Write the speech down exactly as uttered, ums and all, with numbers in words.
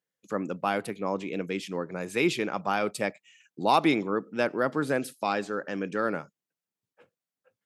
from the Biotechnology Innovation Organization, a biotech lobbying group that represents Pfizer and Moderna.